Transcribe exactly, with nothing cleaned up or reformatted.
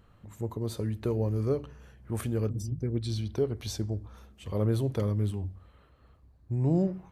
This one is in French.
Ils vont commencer à huit heures ou à neuf heures, ils vont finir à Mhm. dix-sept heures ou dix-huit heures, et puis c'est bon. Genre à la maison, t'es à la maison. Nous,